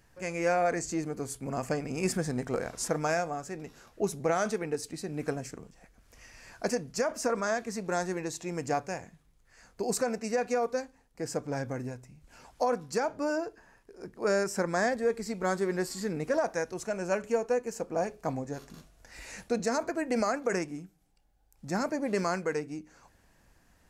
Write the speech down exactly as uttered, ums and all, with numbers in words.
कहेंगे यार इस चीज़ में तो मुनाफा ही नहीं है, इसमें से निकलो यार, सरमाया वहाँ से उस ब्रांच ऑफ इंडस्ट्री से निकलना शुरू हो जाएगा। अच्छा, जब सरमाया किसी ब्रांच ऑफ इंडस्ट्री में जाता है तो उसका नतीजा क्या होता है कि सप्लाई बढ़ जाती है, और जब सरमाया जो है किसी ब्रांच ऑफ इंडस्ट्री से निकल आता है तो उसका रिजल्ट क्या होता है कि सप्लाई कम हो जाती है। तो जहाँ पे भी डिमांड बढ़ेगी, जहाँ पे भी डिमांड बढ़ेगी